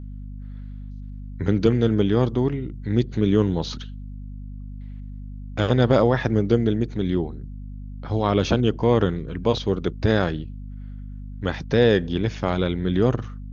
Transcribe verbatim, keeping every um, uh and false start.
من ضمن المليار دول مية مليون مصري. انا بقى واحد من ضمن المية مليون. هو علشان يقارن الباسورد بتاعي محتاج يلف على المليار